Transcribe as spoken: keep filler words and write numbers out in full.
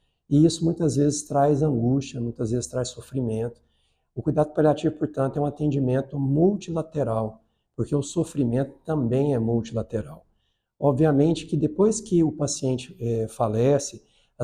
E isso muitas vezes traz angústia, muitas vezes traz sofrimento. O cuidado paliativo, portanto, é um atendimento multilateral, porque o sofrimento também é multilateral. Obviamente que depois que o paciente é, falece,